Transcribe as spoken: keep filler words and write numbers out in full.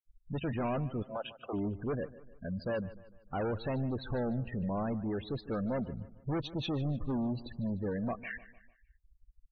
Mister Johns was much pleased with it, and said, "I will send this home to my dear sister in London," which decision pleased me very much.